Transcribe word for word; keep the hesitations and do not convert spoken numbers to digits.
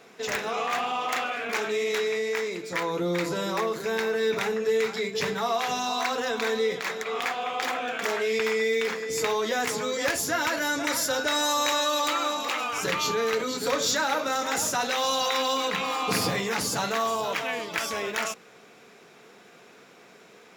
کنار منی تا روز آخر بندگی، کنار منی منی سایت روی سرم و صدا ذکر روز و شبم السلام حسین السلام حسین